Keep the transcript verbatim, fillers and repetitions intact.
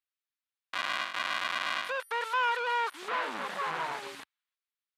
Super Mario!